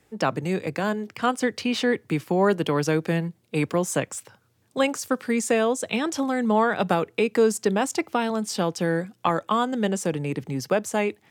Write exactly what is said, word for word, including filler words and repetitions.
Dabanu Igun concert t-shirt before the doors open April sixth. Links for pre-sales and to learn more about A C O's domestic violence shelter are on the Minnesota Native News website,